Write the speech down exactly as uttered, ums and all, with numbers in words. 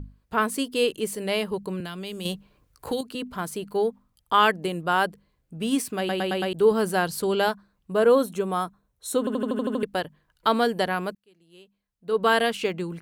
फांसी के इस नए हुक्मनामे में खो की फांसी को आठ दिन बाद बीस मई दो हज़ार सोलह बरोज़ जुमा सुबह पर अमल दरामद के लिए दोबारा शेड्यूल